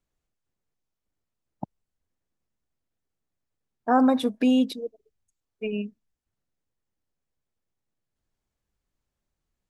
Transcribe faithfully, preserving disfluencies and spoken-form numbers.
Ah, Machu Picchu, sí.